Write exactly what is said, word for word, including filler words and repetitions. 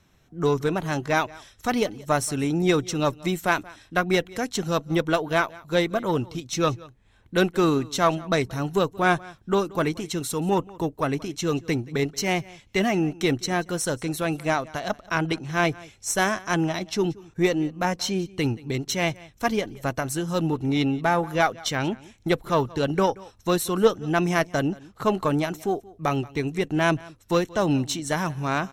Đối với mặt hàng gạo, phát hiện và xử lý nhiều trường hợp vi phạm, đặc biệt các trường hợp nhập lậu gạo gây bất ổn thị trường. Đơn cử trong bảy tháng vừa qua, đội quản lý thị trường số một, Cục Quản lý Thị trường tỉnh Bến Tre tiến hành kiểm tra cơ sở kinh doanh gạo tại ấp An Định hai, xã An Ngãi Trung, huyện Ba Chi, tỉnh Bến Tre, phát hiện và tạm giữ hơn một nghìn bao gạo trắng nhập khẩu từ Ấn Độ với số lượng năm mươi hai tấn, không có nhãn phụ bằng tiếng Việt Nam với tổng trị giá hàng hóa